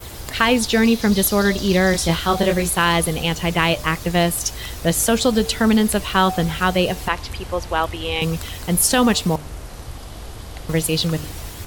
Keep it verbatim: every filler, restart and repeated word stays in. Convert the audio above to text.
Kai's journey from disordered eater to health at every size and anti-diet activist, the social determinants of health and how they affect people's well-being, and so much more. Conversation with